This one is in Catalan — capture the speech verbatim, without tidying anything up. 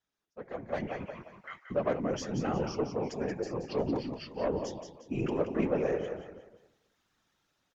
La campanya de vacunacional sobre els drets dels homes sexuals i la privadesa.